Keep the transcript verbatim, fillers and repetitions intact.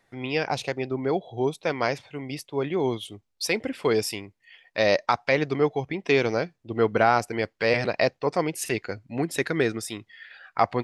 A minha, acho que a minha do meu rosto é mais pro misto oleoso. Sempre foi assim. É, a pele do meu corpo inteiro, né? Do meu braço, da minha perna, é totalmente seca. Muito seca mesmo, assim. A ponto